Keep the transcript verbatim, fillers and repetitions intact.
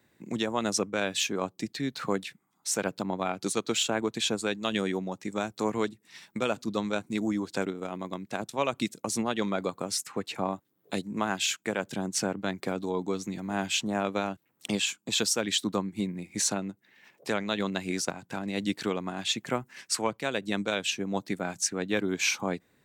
Ugye van ez a belső attitűd, hogy szeretem a változatosságot, és ez egy nagyon jó motivátor, hogy bele tudom vetni újult erővel magam. Tehát valakit az nagyon megakaszt, hogyha egy más keretrendszerben kell dolgozni, a más nyelvvel, és, és ezt el is tudom hinni, hiszen tényleg nagyon nehéz átállni egyikről a másikra. Szóval kell egy ilyen belső motiváció, egy erős hajt.